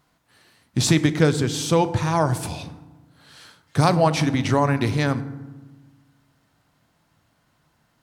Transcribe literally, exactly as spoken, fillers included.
You see, because it's so powerful. God wants you to be drawn into Him.